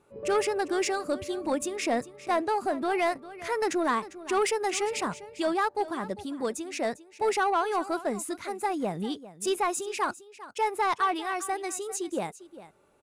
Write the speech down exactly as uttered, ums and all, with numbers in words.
周深的歌声和拼搏精神感动很多人，看得出来，周深的身上有压不垮的拼搏精神，不少网友和粉丝看在眼里，记在心上，站在二零二三的新起点。